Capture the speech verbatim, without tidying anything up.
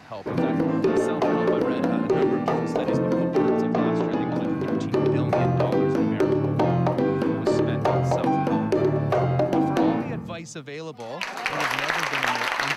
help. In fact, self-help, I read uh, a number of different studies, but upwards of last year, I think it was like thirteen billion dollars in America alone was spent on self-help. But for all the advice available, we have never been in